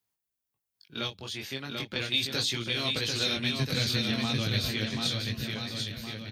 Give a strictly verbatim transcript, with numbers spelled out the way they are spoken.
La oposición antiperonista se unió apresuradamente tras el llamado a elecciones.